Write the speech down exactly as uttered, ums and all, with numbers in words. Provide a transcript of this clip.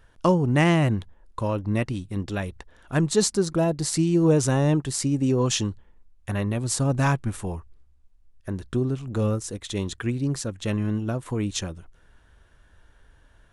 "Oh, Nan," called Nettie in delight, "I'm just as glad to see you as I am to see the ocean, and I never saw that before." And the two little girls exchanged greetings of genuine love for each other.